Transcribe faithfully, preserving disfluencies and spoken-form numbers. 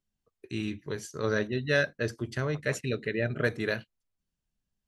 Y pues, o sea, yo ya escuchaba y casi lo querían retirar.